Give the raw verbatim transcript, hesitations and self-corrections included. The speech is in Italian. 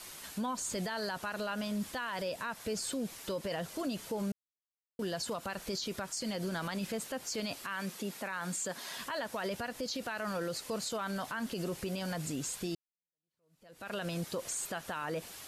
mosse dalla parlamentare a Pesutto per alcuni commenti sulla sua partecipazione ad una manifestazione anti-trans, alla quale parteciparono lo scorso anno anche gruppi neonazisti di fronte al Parlamento statale.